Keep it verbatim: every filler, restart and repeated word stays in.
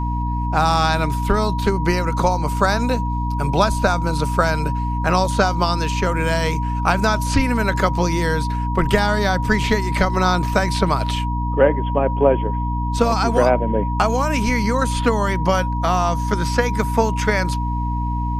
Uh, and I'm thrilled to be able to call him a friend. I'm blessed to have him as a friend and also have him on this show today. I've not seen him in a couple of years, but Gary, I appreciate you coming on. Thanks so much. Greg, it's my pleasure. So Thank I you for wa- having me. I want to hear your story, but uh, for the sake of full transparency,